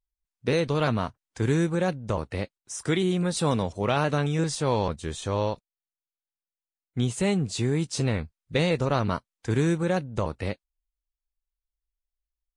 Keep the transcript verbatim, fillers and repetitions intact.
米ドラマ、トゥルーブラッドで、スクリーム賞のホラー男優賞を受賞。にせんじゅういちねん、米ドラマ、トゥルーブラッドで、